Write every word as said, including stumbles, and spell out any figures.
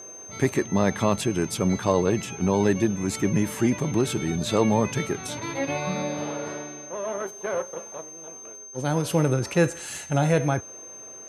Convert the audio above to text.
picket my concert at some college, and all they did was give me free publicity and sell more tickets. I was one of those kids, and I had my